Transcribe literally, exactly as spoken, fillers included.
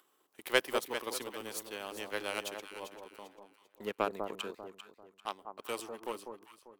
Kvety vás poprosíme doneste, ale nie veľa, radšej čo bola potom. Nepárny počet. Áno, a teraz už mi povedz.